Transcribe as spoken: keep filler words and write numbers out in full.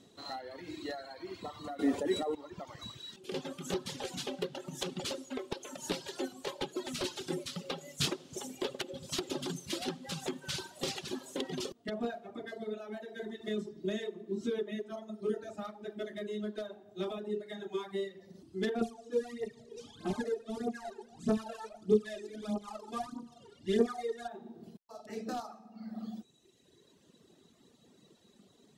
Kayari Yarari Baklari Jadi kau kali tamai. කැප අපකැප වෙලා වැඩ කරමින් මේ මේ උත්සවයේ මේ තරම දුරට සාර්ථක කර ගැනීමට ලබා දීම ගැන මාගේ මෙම උත්සවයේ අපේ තොරණ සාදා දුන්නේ කියලා ආත්මා ඒ වගේම දෙහිතා